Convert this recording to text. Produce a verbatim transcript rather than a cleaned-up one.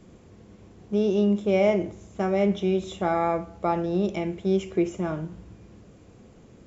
Lee Ying Kiat Samuel G Sarangapani and P Krishnan